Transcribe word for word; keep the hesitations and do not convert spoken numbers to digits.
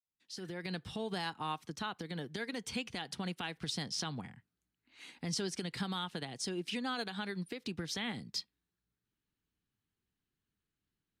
So they're going to pull that off the top. They're going to, they're going to take that twenty-five percent somewhere. And so it's going to come off of that. So if you're not at one hundred fifty percent,